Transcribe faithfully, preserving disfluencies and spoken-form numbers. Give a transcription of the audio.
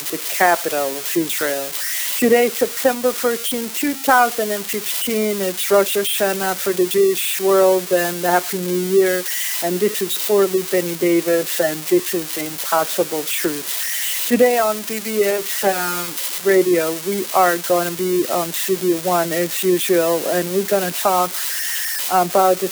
the capital of Israel. Today, September fourteenth, two thousand fifteen, it's Rosh Hashanah for the Jewish world, and Happy New Year. And this is Orly Benny Davis, and this is The Impossible Truth. Today on B B S uh, Radio, we are going to be on Studio One as usual, and we're going to talk about the